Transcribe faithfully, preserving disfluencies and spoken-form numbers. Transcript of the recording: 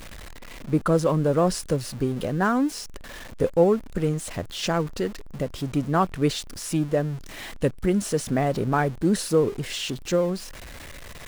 because on the Rostovs being announced, the old prince had shouted that he did not wish to see them, that Princess Mary might do so if she chose,